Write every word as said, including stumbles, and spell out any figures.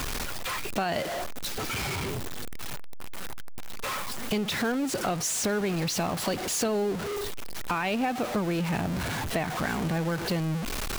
But in terms of serving yourself, like, so I have a rehab background. I worked in